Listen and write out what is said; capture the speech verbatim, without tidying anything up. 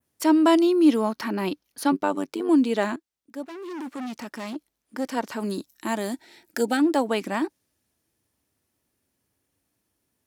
चाम्बानि मिरुआव थानाय चम्पाबती मन्दिरा गोबां हिन्दुफोरनि थाखाय गोथार थावनि आरो गोबां दावबायग्रा